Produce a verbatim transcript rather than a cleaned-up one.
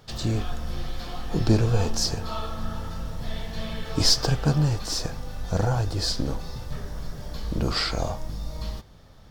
ті обірветься і стрепенеться радісно душа.